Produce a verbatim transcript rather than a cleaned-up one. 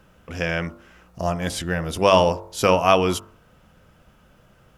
him on Instagram as well. So I was